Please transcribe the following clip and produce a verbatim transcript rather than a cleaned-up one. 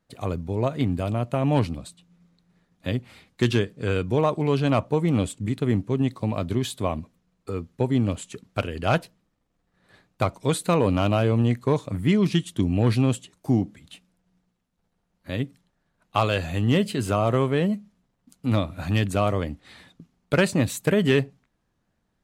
ale bola im daná tá možnosť. Hej. Keďže e, bola uložená povinnosť bytovým podnikom a družstvám e, povinnosť predať, tak ostalo na nájomníkoch využiť tú možnosť kúpiť. Hej. Ale hneď zároveň, no hneď zároveň, presne v strede